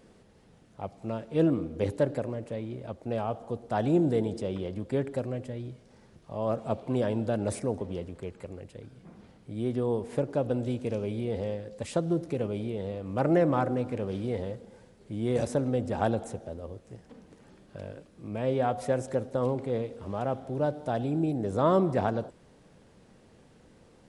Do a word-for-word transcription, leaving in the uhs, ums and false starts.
अपना इल्म बेहतर करना चाहिए, अपने आप को तालीम देनी चाहिए, एजुकेट करना चाहिए और अपनी आइंदा नस्लों को भी एजुकेट करना चाहिए। ये जो फ़िरका बंदी के रवैये हैं, तशद्दुद के रवैये हैं, मरने मारने के रवैये हैं, ये असल में जहालत से पैदा होते हैं। मैं ये आपसे अर्ज़ करता हूँ कि हमारा पूरा तालीमी निज़ाम जहालत